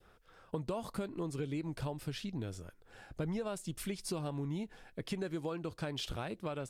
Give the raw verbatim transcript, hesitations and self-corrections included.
Und doch könnten unsere Leben kaum verschiedener sein. Bei mir war es die Pflicht zur Harmonie. Kinder, wir wollen doch keinen Streit, war das